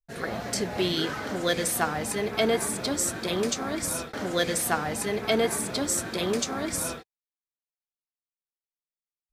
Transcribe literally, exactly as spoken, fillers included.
to be politicized, and, and it's just dangerous. Politicized, and, and it's just dangerous.